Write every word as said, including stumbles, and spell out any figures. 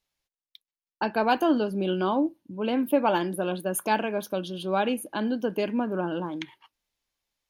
Acabat el dos mil nou, volem fer balanç de les descàrregues que els usuaris han dut a terme durant l'any.